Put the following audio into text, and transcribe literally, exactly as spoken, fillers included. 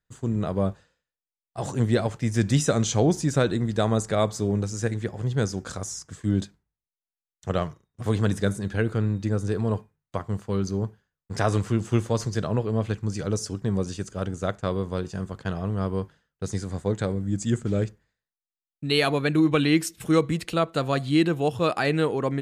gefunden, aber auch irgendwie auch diese Dichte an Shows, die es halt irgendwie damals gab, so, und das ist ja irgendwie auch nicht mehr so krass gefühlt. Oder, obwohl ich meine, diese ganzen Impericon-Dinger sind ja immer noch backenvoll so. Und klar, so ein Full, Full Force funktioniert auch noch immer, vielleicht muss ich alles zurücknehmen, was ich jetzt gerade gesagt habe, weil ich einfach keine Ahnung habe, das nicht so verfolgt habe, wie jetzt ihr vielleicht. Nee, aber wenn du überlegst, früher Beat Club, da war jede Woche eine oder